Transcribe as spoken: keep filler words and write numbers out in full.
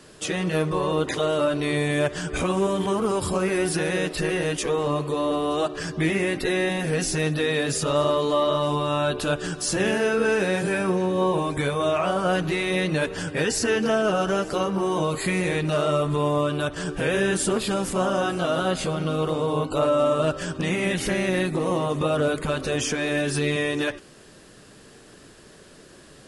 بطلاني حضور خيزتي جوجو بيته سدي صلوات سويه وقوعدين اسدار قبوخينا بون هسو شفانا شنروكا نيفيقو بركة شويزين